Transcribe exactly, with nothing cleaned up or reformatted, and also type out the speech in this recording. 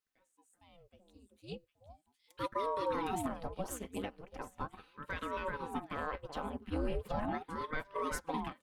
e quindi non è stato possibile purtroppo fare una visita diciamo più informativa o esplicata.